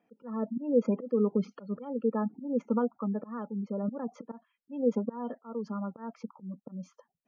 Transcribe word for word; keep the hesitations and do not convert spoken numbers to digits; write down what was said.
et läheb, milliseid edulugusid tasub jälgida, milliste valdkondade hääbumisele muretseda, millised väärarusaamad vajaksid kummutamist.